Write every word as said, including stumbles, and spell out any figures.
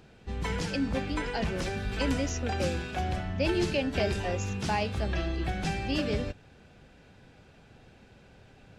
in booking a room in this hotel, then you can tell us by commenting. We will